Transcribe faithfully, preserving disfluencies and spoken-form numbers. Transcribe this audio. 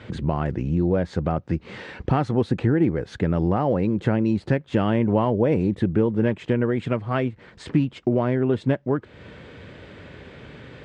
by the U S about the possible security risk in allowing Chinese tech giant Huawei to build the next generation of high-speed wireless network.